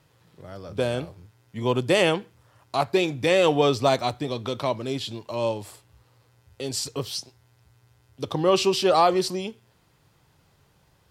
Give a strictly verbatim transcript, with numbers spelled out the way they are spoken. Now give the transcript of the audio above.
I love then you go to Damn. I think Damn was like I think a good combination of, in, of the commercial shit, obviously,